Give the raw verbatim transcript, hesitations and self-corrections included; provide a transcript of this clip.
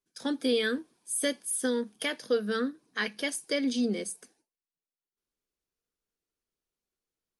trente et un, sept cent quatre-vingts à Castelginest